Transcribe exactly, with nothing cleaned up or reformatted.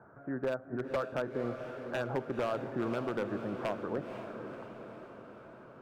to your desk and just start typing and hope to God that you remembered everything properly.